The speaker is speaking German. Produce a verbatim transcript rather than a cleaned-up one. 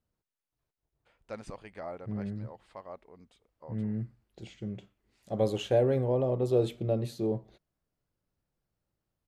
Dann ist auch egal, dann reicht mir Mhm. auch Fahrrad und Auto. Mhm. Das stimmt. Aber so Sharing-Roller oder so, also ich bin da nicht so.